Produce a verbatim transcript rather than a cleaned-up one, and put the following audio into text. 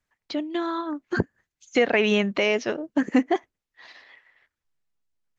Yo no. Se reviente eso.